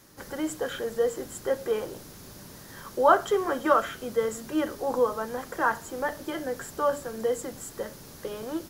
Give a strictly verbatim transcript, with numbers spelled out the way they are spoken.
trista šezdeset stepeni. Uočimo još i da je zbir uglova na kracima jednak sto osamdeset stepeni